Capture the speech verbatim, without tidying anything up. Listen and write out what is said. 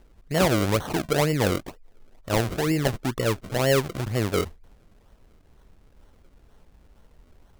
Now you must sit down and eat. I'm sure you must be both tired and hungry.